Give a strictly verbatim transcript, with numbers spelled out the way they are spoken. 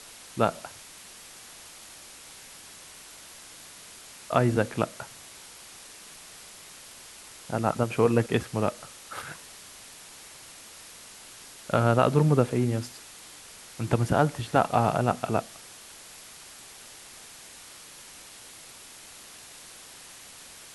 لا. ايزاك، لا. آه لا، ده مش هقول لك اسمه، لا. آه لا، دول مدافعين يا اسطى. انت ما سألتش، لا. آه لا لا.